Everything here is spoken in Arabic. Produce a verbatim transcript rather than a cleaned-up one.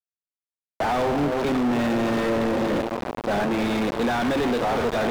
او ممكن يعني الاعمال اللي اتعرضت عليه